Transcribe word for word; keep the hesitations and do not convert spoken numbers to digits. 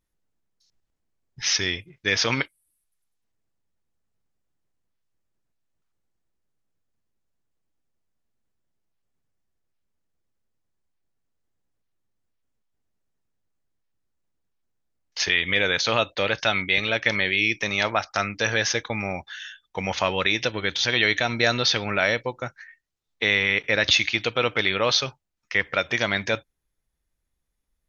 Sí, de eso me... Sí, mira, de esos actores también la que me vi tenía bastantes veces como, como favorita, porque tú sabes que yo voy cambiando según la época. Eh, era Chiquito pero peligroso, que prácticamente